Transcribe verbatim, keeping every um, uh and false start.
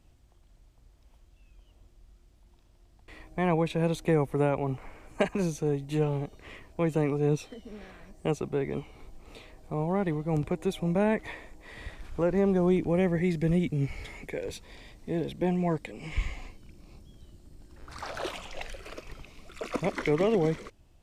Man, I wish I had a scale for that one. That is a giant. What do you think, Liz? Nice. That's a big one. Alrighty, we're gonna put this one back. Let him go eat whatever he's been eating, because it has been working. Oh, go the other way.